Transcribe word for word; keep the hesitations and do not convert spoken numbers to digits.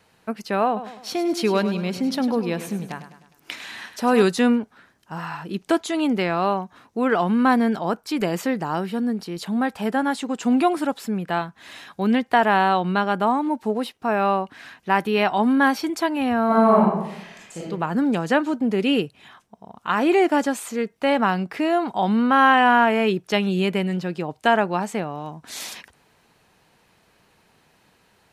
그렇죠. 신지원님의 신청곡이었습니다. 저 요즘 아, 입덧 중인데요. 울 엄마는 어찌 넷을 낳으셨는지 정말 대단하시고 존경스럽습니다. 오늘따라 엄마가 너무 보고 싶어요. 라디에 엄마 신청해요. 또 많은 여자분들이 아이를 가졌을 때만큼 엄마의 입장이 이해되는 적이 없다라고 하세요.